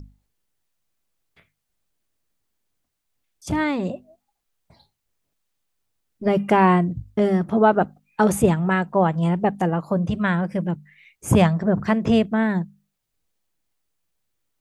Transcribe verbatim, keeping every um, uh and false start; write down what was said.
ใช่รายการเออเพราะว่าแบบเอาเสียงมาก่อนไงแล้วแบบแต่ละคนที่มาก็คือแบบเสียงคือแบบขั้นเทพมาก